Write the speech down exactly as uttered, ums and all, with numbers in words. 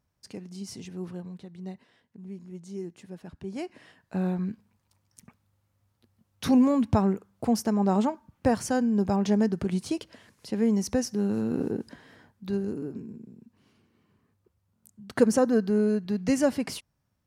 Ce qu'elle dit, c'est je vais ouvrir mon cabinet. Lui, il lui dit tu vas faire payer. Euh, tout le monde parle constamment d'argent. Personne ne parle jamais de politique. Il y avait une espèce de, de comme ça de, de, de désaffection